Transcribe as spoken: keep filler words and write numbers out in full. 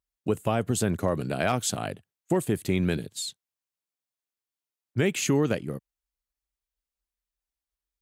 with five percent carbon dioxide for fifteen minutes. Make sure that your